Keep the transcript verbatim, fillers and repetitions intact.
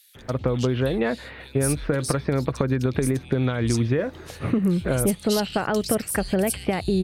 Warto obejrzenia, więc prosimy podchodzić do tej listy na luzie. Jest to nasza autorska selekcja i